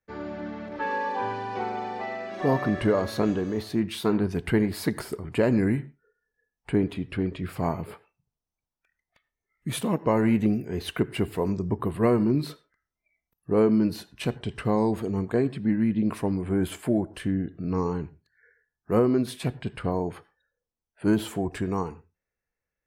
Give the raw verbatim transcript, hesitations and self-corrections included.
Welcome to our Sunday message, Sunday the twenty-sixth of January, twenty twenty-five. We start by reading a scripture from the book of Romans, Romans chapter twelve, and I'm going to be reading from verse four to nine. Romans chapter twelve, verse four to nine.